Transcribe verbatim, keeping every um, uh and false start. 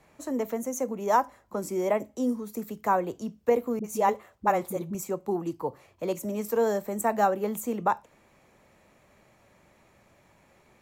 en Defensa y Seguridad consideran injustificable y perjudicial para el servicio público. El exministro de Defensa, Gabriel Silva,